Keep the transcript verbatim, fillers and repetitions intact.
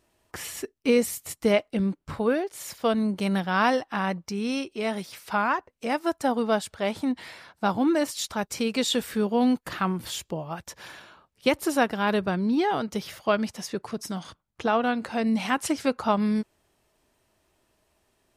ist der Impuls von General A D Erich Fahrt. Er wird darüber sprechen, warum ist strategische Führung Kampfsport. Jetzt ist er gerade bei mir und ich freue mich, dass wir kurz noch plaudern können. Herzlich willkommen.